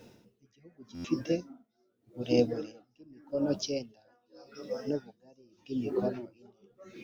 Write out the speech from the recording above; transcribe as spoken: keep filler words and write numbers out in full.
igihugu gifite uburebure bw'imikono cyenda n'ubugari bw'imikono ine